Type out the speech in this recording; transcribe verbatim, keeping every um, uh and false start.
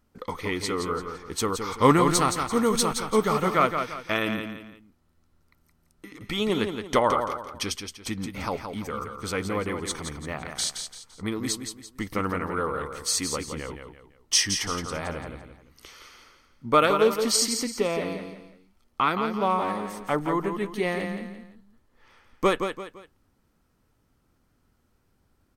Okay, it's over. It's over. Oh no, it's not. Oh no, it's not. Oh god, oh god. And being in the dark just just didn't help either, because I had no idea what was coming next. I mean, at least Big Thunder Man or whatever, I could see, like, you know, two turns ahead of me. But I lived to see the day. I'm alive. I wrote it again. But